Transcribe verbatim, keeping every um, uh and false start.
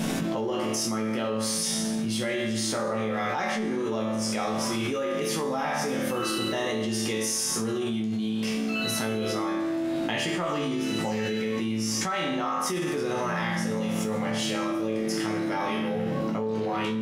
Oh look, it's my ghost. He's ready to just start running around. I actually really like this galaxy. He, like, it's relaxing at first, but then it just gets really unique as time goes on. I should probably use the pointer to get these. Trying not to because I don't want to accidentally throw my shell. I feel like it's kind of valuable. I would blind